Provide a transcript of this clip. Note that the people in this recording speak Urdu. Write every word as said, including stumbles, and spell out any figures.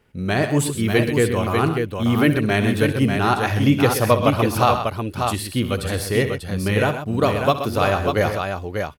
میں اس ایونٹ کے دوران ایونٹ مینیجر کی نااہلی کے سبب برہم تھا، جس کی وجہ سے میرا پورا وقت ضائع ہو گیا۔